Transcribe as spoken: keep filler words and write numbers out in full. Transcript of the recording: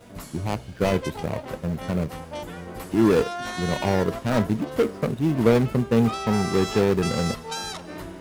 You have to drive yourself and kind of do it, you know, all the time. Did you take some, did you learn some things from Richard and, and